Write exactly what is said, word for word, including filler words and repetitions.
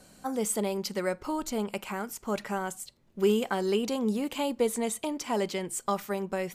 Listening to the Reporting Accounts podcast. We are leading U K business intelligence, offering both